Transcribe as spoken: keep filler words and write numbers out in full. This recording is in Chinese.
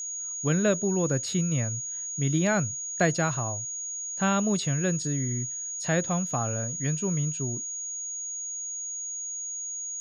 文勒部落的青年米利安戴家豪，他目前任职于财团法人原住民族